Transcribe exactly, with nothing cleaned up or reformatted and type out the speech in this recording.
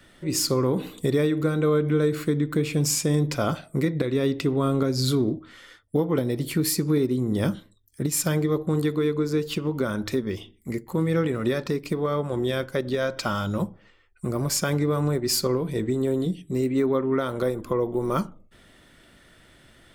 Bisolo erya Uganda Wildlife Education Center ng'edda lyayitibwanga zoo wabula ne likyusibwa erinnya lisangibwa ku njegoyego z'ekibuga Ntebe ng'ekkuumiro lino lyateekebwawo mu myaka gy'ataano nga musangibwamu ebisolo, ebinyonyi n'ebyewalula nga empologoma.